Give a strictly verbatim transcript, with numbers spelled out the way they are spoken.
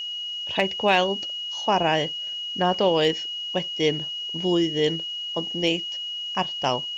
Rhaid gweld, chwarae, nad oedd, wedyn, flwyddyn, ond nid ardal.